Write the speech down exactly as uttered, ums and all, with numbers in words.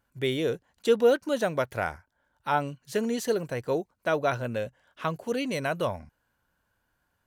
बेयो जोबोद मोजां बाथ्रा! आं जोंनि सोलोंथायखौ दावगाहोनो हांखुरै नेना दं।